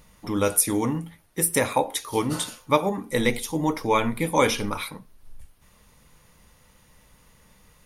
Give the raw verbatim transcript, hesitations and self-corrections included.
Modulation ist der Hauptgrund, warum Elektromotoren Geräusche machen.